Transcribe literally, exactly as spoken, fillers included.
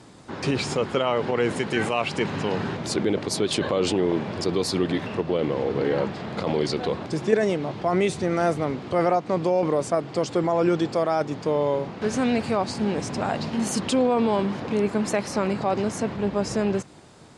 Ti što treba koristiti zaštitu. Sebi ne posvećuje pažnju za dosta drugih problema, ovaj, a kamoli za to. Testiranjima, pa mislim, ne znam, to je vjerojatno dobro, sad to što je malo ljudi to radi, to... Da znam neke osnovne stvari, da se čuvamo prilikom seksualnih odnosa, pretpostavljam da